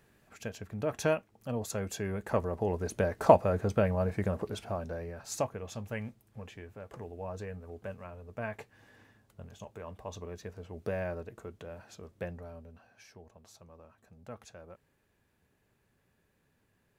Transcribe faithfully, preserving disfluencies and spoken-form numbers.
protective conductor, and also to cover up all of this bare copper, because bearing in mind if you're going to put this behind a uh, socket or something, once you've uh, put all the wires in, they're all bent round in the back, and it's not beyond possibility if this all bare that it could uh, sort of bend round and short onto some other conductor. But